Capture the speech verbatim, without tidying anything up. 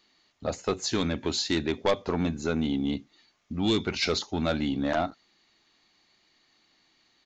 La stazione possiede quattro mezzanini, due per ciascuna linea,